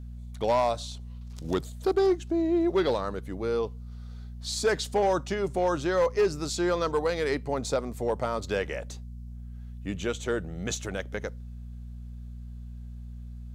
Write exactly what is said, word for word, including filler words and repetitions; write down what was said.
gloss with the Bigsby wiggle arm, if you will. six four two four zero is the serial number, weighing at eight point seven four pounds. Dig it. You just heard Mister Neck Pickup.